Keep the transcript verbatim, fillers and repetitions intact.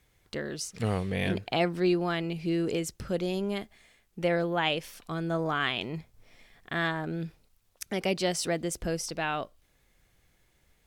Oh, man. And everyone who is putting their life on the line. Um, like I just read this post about